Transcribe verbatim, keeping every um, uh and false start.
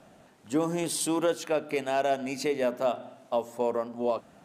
जो ही सूरज का किनारा नीचे जाता अब फौरन वो